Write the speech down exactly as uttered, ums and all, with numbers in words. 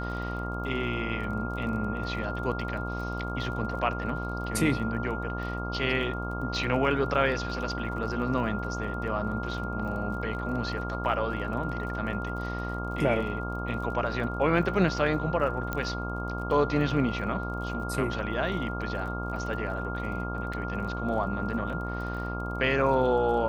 eh, en, en Ciudad Gótica y su contraparte, ¿no? Que viene sí. siendo Joker. Que si uno vuelve otra vez pues, a las películas de los noventas de, de Batman, pues uno ve como cierta parodia, ¿no? Directamente. Claro. Eh, en comparación. Obviamente pues no está bien comparar porque pues todo tiene su inicio, ¿no? Su sí. causalidad y pues ya hasta llegar a lo que, a lo que hoy tenemos como Batman de Nolan. Pero